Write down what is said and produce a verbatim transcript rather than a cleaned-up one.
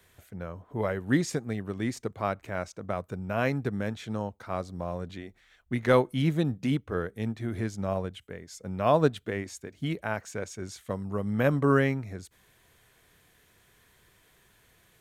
Fano, who I recently released a podcast about the nine-dimensional cosmology. We go even deeper into his knowledge base, a knowledge base that he accesses from remembering his